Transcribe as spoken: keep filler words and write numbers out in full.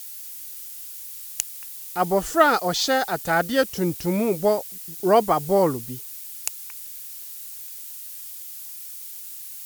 Abofra a ohye atade tuntumu bo rubber ball bi.